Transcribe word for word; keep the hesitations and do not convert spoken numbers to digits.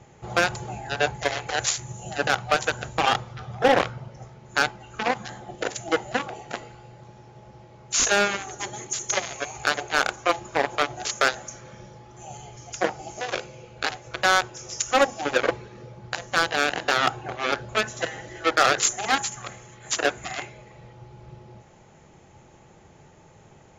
And that wasn't the thought before. Happy callback, but he didn't know anything. So the next day, I got a phone call from his friend, and he told me, hey, I forgot to tell you, I found out about your question in regards to the asteroid. I said, okay.